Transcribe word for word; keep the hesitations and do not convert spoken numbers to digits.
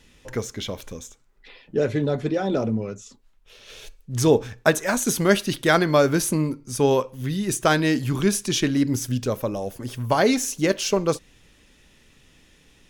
Podcast geschafft hast. Ja, vielen Dank für die Einladung, Moritz. So, als erstes möchte ich gerne mal wissen, so, wie ist deine juristische Lebensvita verlaufen? Ich weiß jetzt schon, dass